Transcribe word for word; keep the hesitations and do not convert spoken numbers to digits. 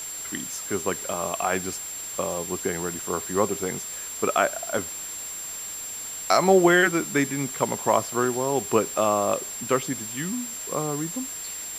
tweets because like uh, I just uh, was getting ready for a few other things, but I I've, I'm aware that they didn't come across very well. But uh, Darcy, did you uh, read them?